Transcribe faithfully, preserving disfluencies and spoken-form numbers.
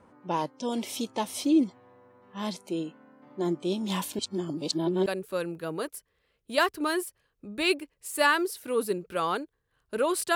mba ataony fitafiana ary dia nandeha miafina confirm gٔمٕژ یتھ منٛز بِگ سیمز فرٛوزن پرٛان روسٹا